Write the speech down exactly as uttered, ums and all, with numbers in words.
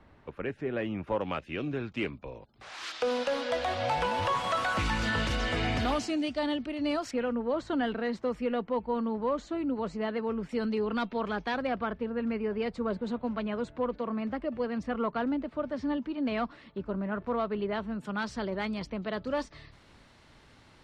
Ofrece la información del tiempo. Nos indica en el Pirineo cielo nuboso, en el resto cielo poco nuboso y nubosidad de evolución diurna por la tarde. A partir del mediodía, chubascos acompañados por tormenta que pueden ser localmente fuertes en el Pirineo y con menor probabilidad en zonas aledañas. Temperaturas